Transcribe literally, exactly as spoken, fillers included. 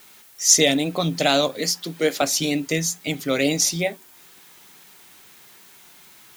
Se han encontrado estupefacientes en Florencia.